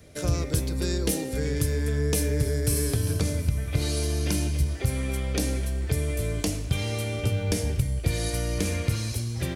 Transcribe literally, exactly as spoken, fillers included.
כבד ועובד.